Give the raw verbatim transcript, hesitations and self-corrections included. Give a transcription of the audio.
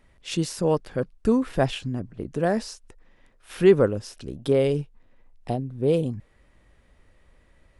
She thought her too fashionably dressed, frivolously gay, and vain.